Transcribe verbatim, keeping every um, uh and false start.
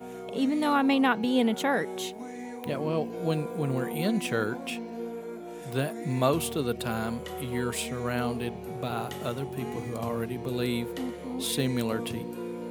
even though I may not be in a church. Yeah, well, when, when we're in church, that most of the time you're surrounded by other people who already believe mm-hmm. similar to you.